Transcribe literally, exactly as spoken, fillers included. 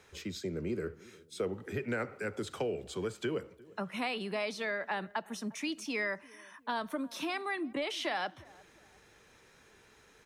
She's seen them either. So we're hitting out at this cold. So let's do it. Okay, you guys are um, up for some treats here. Um, from Cameron Bishop.